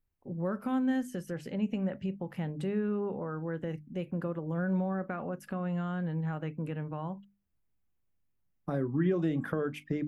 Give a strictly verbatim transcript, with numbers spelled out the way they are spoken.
work on this? Is there anything that people can do, or where they, they can go to learn more about what's going on and how they can get involved? I really encourage people